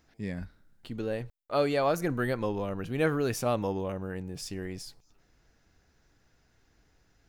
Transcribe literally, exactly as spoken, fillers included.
Yeah. Qubeley. Oh, yeah, well, I was going to bring up mobile armors. We never really saw mobile armor in this series.